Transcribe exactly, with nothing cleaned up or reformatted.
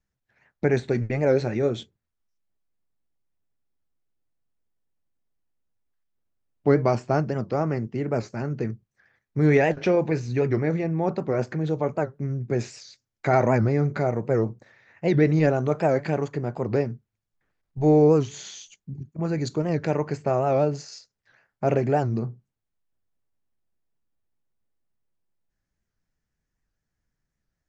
Pero estoy bien, gracias a Dios. Pues bastante, no te voy a mentir, bastante. Me hubiera hecho, pues yo, yo me fui en moto, pero es que me hizo falta, mm, pues, carro, ahí medio en carro, pero, hey, venía hablando acá de carros que me acordé. Vos, ¿cómo seguís con el carro que estabas arreglando?